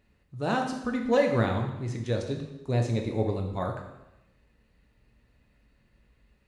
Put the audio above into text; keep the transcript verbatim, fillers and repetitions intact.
That's a pretty playground, he suggested, glancing at the Oberlin Park.